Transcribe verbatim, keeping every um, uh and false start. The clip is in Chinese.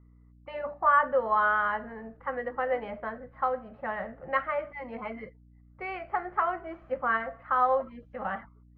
那个花朵啊，嗯，他们的画在脸上是超级漂亮，男孩子女孩子，对他们超级喜欢，超级喜欢。